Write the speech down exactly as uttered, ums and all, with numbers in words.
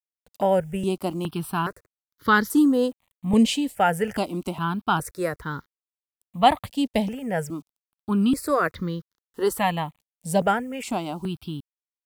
اور بی اے کرنے کے ساتھ فارسی میں منشی فاضل کا امتحان پاس کیا تھا۔ برق کی پہلی نظم انیس سو آٹھ میں رسالہ زبان میں شائع ہوئی تھی۔